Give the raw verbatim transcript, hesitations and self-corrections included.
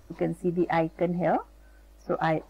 You can see the icon here. So I